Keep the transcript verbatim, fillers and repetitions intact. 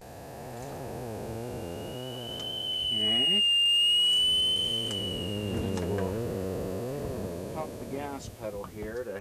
Okay. We'll pump the gas pedal here to